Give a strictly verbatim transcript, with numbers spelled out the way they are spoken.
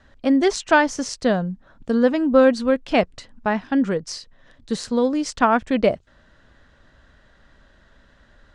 In this trisystem, the living birds were kept by hundreds to slowly starve to death.